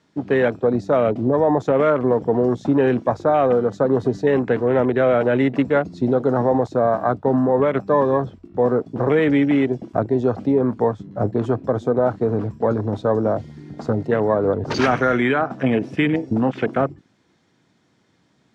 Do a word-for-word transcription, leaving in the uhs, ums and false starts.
actualizada. No vamos a verlo como un cine del pasado, de los años sesenta, con una mirada analítica, sino que nos vamos a, a conmover todos por revivir aquellos tiempos, aquellos personajes de los cuales nos habla Santiago Álvarez. La realidad en el cine no se capta.